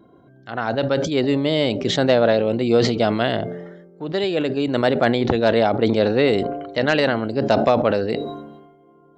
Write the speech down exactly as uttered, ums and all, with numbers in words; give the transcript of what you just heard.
ஆனால் அதை பற்றி எதுவுமே கிருஷ்ணதேவராயர் வந்து யோசிக்காமல் குதிரைகளுக்கு இந்த மாதிரி பண்ணிக்கிட்டு இருக்காரு அப்படிங்கிறது தெனாலிராமனுக்கு தப்பாக படுது.